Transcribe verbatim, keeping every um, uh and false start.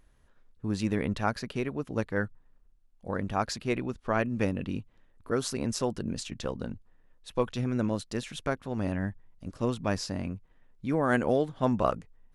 who is either intoxicated with liquor or intoxicated with pride and vanity, grossly insulted Mister Tilden, spoke to him in the most disrespectful manner, and closed by saying, "You are an old humbug,